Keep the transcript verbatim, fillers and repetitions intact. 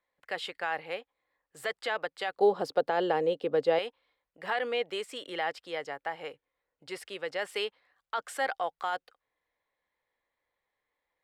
کا شکار ہے، زچہ بچہ کو ہسپتال لانے کے بجائے گھر میں دیسی علاج کیا جاتا ہے، جس کی وجہ سے اکثر اوقات